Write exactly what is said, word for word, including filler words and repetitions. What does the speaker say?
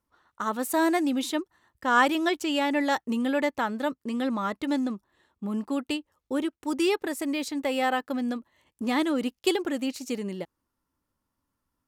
അവസാന നിമിഷം കാര്യങ്ങൾ ചെയ്യാനുള്ള നിങ്ങളുടെ തന്ത്രം നിങ്ങൾ മാറ്റുമെന്നും മുൻകൂട്ടി ഒരു പുതിയ പ്രസന്റേഷൻ തയ്യാറാക്കുമെന്നും ഞാൻ ഒരിക്കലും പ്രതീക്ഷിച്ചിരുന്നില്ല.